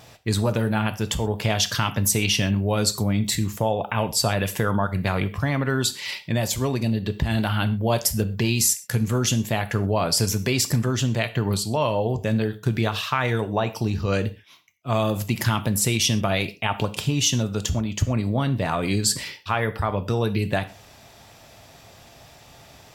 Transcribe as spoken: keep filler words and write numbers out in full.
is whether or not the total cash compensation was going to fall outside of fair market value parameters. And that's really going to depend on what the base conversion factor was. As the base conversion factor was low, then there could be a higher likelihood of the compensation by application of the twenty twenty-one values, higher probability that